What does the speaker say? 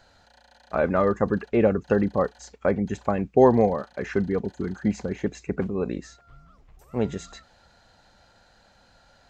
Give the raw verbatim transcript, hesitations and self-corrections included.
I have now recovered eight out of thirty parts. If I can just find four more, I should be able to increase my ship's capabilities. Let me just...